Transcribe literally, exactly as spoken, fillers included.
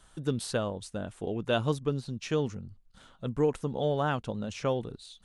themselves, therefore, with their husbands and children, and brought them all out on their shoulders,